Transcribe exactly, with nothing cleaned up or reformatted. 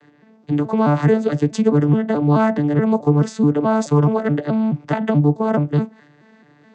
inda kuma har yanzu ake ci gaba da nuna damuwa dangane da makomarsu da ma sauran waɗanda 'yan ta'addan Boko Haram ɗin